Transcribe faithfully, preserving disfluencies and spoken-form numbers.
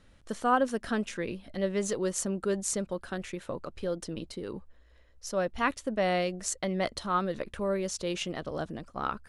The thought of the country and a visit with some good, simple country folk appealed to me too. So I packed the bags and met Tom at Victoria Station at eleven o'clock.